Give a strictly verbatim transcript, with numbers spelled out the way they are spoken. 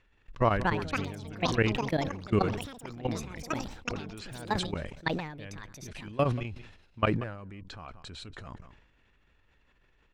Pride towards me is great, good, good, and womanly, but it has had its way. And if you love me, might now be taught to succumb.